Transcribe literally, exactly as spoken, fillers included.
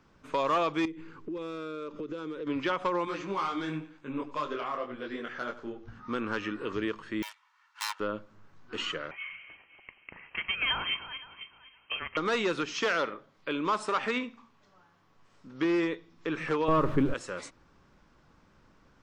فارابي وقدامى ابن جعفر ومجموعة من النقاد العرب الذين حاكوا منهج الإغريق في هذا الشعر. تميز الشعر المسرحي بالحوار في الأساس.